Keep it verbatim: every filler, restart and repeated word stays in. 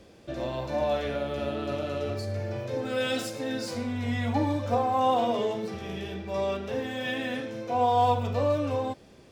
The highest, blessed is he who comes in the name of the Lord.